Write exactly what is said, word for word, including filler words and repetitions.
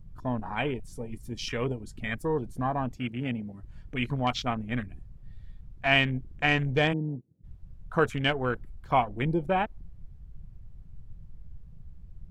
Clone High. It's like it's a show that was canceled. It's not on T V anymore, but you can watch it on the internet. And and then Cartoon Network caught wind of that